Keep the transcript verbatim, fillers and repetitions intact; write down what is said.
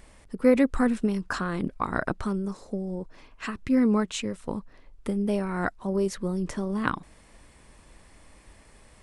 The greater part of mankind are, upon the whole, happier and more cheerful than they are always willing to allow.